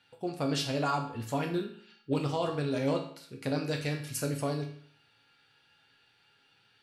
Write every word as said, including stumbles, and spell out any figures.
فمش هيلعب الفاينل، وانهار من العياط. الكلام ده كان في السيمي فاينل